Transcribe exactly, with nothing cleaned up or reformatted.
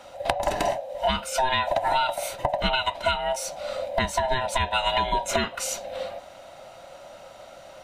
like sort of with any of the pins, but sometimes they'll be the normal ticks.